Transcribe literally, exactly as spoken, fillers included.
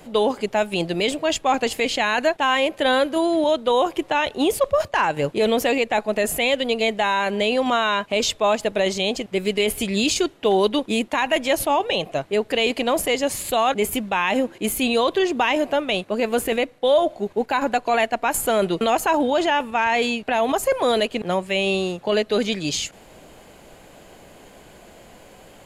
O odor que tá vindo, mesmo com as portas fechadas, tá entrando o odor que tá insuportável. E eu não sei o que tá acontecendo, ninguém dá nenhuma resposta pra gente devido a esse lixo todo e cada dia só aumenta. Eu creio que não seja só nesse bairro e sim em outros bairros também, porque você vê pouco o carro da coleta passando. Nossa rua já vai pra uma semana que não vem coletor de lixo.